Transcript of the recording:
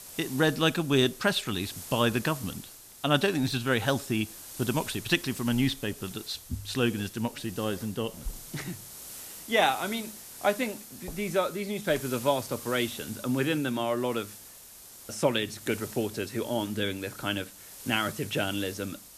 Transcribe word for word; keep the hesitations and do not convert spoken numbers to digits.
it read like a weird press release by the government. And I don't think this is very healthy for democracy, particularly from a newspaper that's slogan is democracy dies in darkness. Yeah, I mean, I think th- these are these newspapers are vast operations, and within them are a lot of solid, good reporters who aren't doing this kind of narrative journalism